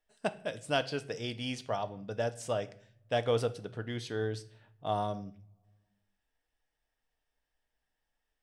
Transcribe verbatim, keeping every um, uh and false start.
It's not just the A D's problem, but that's like, that goes up to the producers. Um,